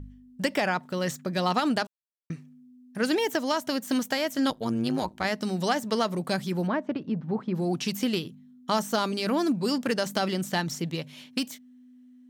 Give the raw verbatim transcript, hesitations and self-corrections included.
докарабкалась по головам до... Разумеется, властвовать самостоятельно он не мог, поэтому власть была в руках его матери и двух его учителей. А сам Нерон был предоставлен сам себе, ведь